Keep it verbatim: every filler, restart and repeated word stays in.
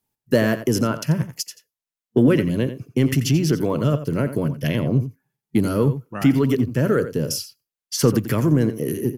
that is not taxed. Well, wait a minute. M P Gs are going up. They're not going down. You know, right. People are getting better at this. So the government